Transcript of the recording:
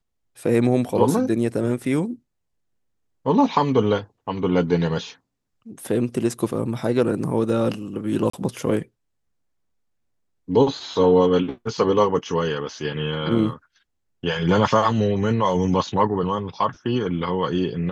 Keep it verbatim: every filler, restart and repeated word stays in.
فاهمهم خلاص، والله الدنيا تمام فيهم. والله الحمد لله الحمد لله الدنيا ماشية. فهمت ليسكو في اهم حاجة، لان هو ده اللي بيلخبط شوية. بص هو لسه بيلخبط شوية بس يعني امم. يعني اللي انا فاهمه منه او من بصمجه بالمعنى الحرفي اللي هو ايه ان